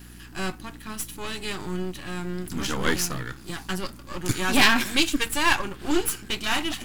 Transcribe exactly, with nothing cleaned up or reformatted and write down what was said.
äh, Podcast-Folge und ähm, muss ich auch euch sagen. Ja, also oder, ja, ja. mich speziell und uns begleitest